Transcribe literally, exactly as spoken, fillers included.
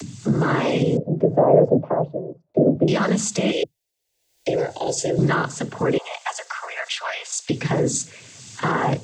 my desires and passions to be on a stage. They were also not supporting it as a career choice because uh,